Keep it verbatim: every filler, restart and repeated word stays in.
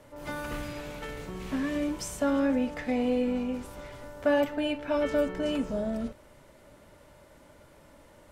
I'm sorry, Chris, but we probably won't.